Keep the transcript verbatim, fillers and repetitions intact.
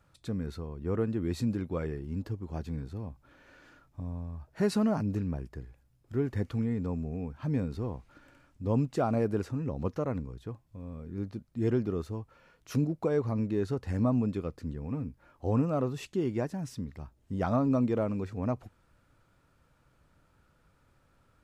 시점에서 여러 이제 외신들과의 인터뷰 과정에서 어, 해서는 안 될 말들을 대통령이 너무 하면서 넘지 않아야 될 선을 넘었다라는 거죠. 어, 예를, 예를 들어서 중국과의 관계에서 대만 문제 같은 경우는 어느 나라도 쉽게 얘기하지 않습니다. 이 양안 관계라는 것이 워낙 복